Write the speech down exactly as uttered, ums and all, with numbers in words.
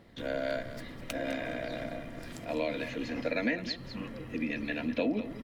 Eh, eh, a l'hora de fer els enterraments, evidentment amb taüt,